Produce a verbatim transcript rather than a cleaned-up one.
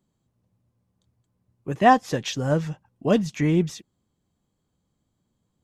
Without such love, one's dreams